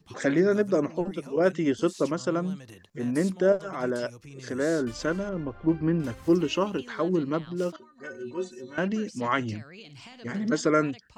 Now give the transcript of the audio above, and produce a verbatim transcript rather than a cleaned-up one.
خلّينا نبدأ نحُط دلوقتي خطة مثلًا إن أنت على خلال سَنة مطلوب منّك كل شهر تحوّل مبلغ ج جزء مالي معيّن، يعني مثلًا